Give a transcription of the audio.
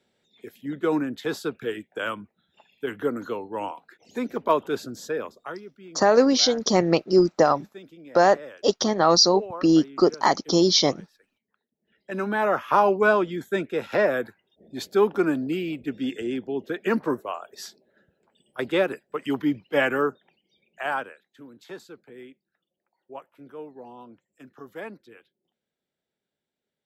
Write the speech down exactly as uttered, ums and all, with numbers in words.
If you don't anticipate them, they're going to go wrong. Think about this in sales. Are you being Television can make you dumb, but it can also be good education. And no matter how well you think ahead, you're still going to need to be able to improvise. I get it, but you'll be better at it to anticipate what can go wrong and prevent it